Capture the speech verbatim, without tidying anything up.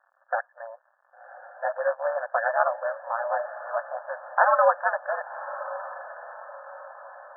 back to me negatively, and it's like I gotta live my life like this. I don't know what kind of good it's